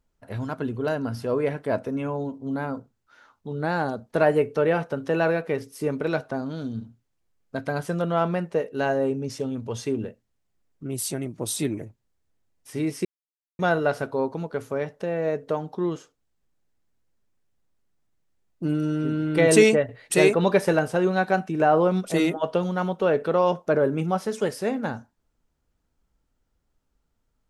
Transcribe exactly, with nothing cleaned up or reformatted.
Es una película demasiado vieja que ha tenido un- una, una trayectoria bastante larga que siempre la están, la están haciendo nuevamente, la de Misión Imposible. Misión Imposible. Sí, sí, mal, la sacó como que fue este Tom Cruise, Mm, que él, sí, que, que él sí, como que se lanza de un acantilado en, en sí. moto, en una moto de cross, pero él mismo hace su escena.